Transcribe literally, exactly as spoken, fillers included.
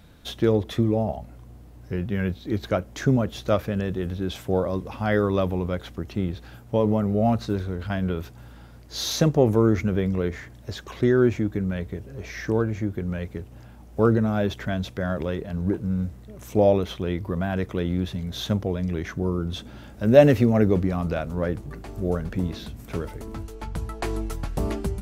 still too long. It, you know, it's, it's got too much stuff in it. It is for a higher level of expertise. What one wants is a kind of simple version of English, as clear as you can make it, as short as you can make it, organized transparently and written flawlessly, grammatically, using simple English words. And then if you want to go beyond that and write War and Peace, terrific.